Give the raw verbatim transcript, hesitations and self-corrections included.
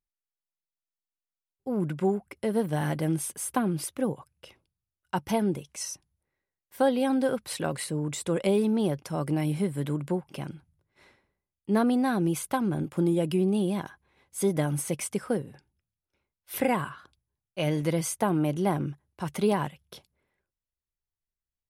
Ordbok över världens stamspråk. Appendix. Följande uppslagsord står ej medtagna i huvudordboken. Naminami-stammen på Nya Guinea, sidan sextiosju. Fra, äldre stammedlem, patriark.